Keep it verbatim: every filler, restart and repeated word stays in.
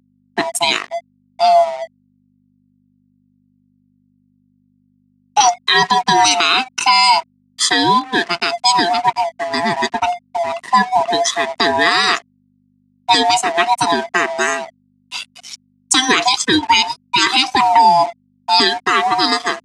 Maksudnya,เอาตรงๆเลยนะคือเขาเหมาะกับการที่เราได้คนอื่นคนนั้นแล้วก็เป็นข้อมูลของฉันแต่ว่าเราไม่สามารถที่จะรู้ต่อได้จังหวะที่เขาไปแล้วให้คนดูน้ำตาเขาเลยนะคะ